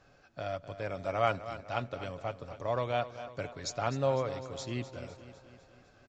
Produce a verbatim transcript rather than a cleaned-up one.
eh, poter andare avanti. Intanto abbiamo fatto una proroga per quest'anno e così per